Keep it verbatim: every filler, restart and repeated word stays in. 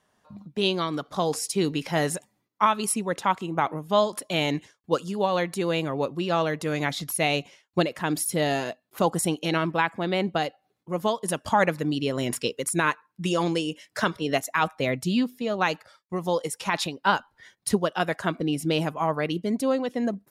being on the pulse too, because obviously we're talking about Revolt and what you all are doing, or what we all are doing, I should say, when it comes to focusing in on Black women. But Revolt is a part of the media landscape. It's not the only company that's out there. Do you feel like Revolt is catching up to what other companies may have already been doing within the